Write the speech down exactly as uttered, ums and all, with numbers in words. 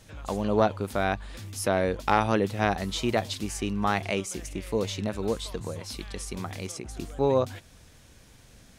I want to work with her. So I hollered her, and she'd actually seen my A sixty-four. She never watched The Voice, she'd just seen my A sixty-four.